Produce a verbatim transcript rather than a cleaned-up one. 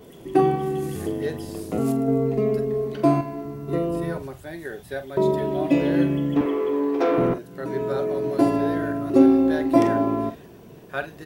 It's, you can see on my finger, it's that much too long there. It's probably about almost there on the back here. How did this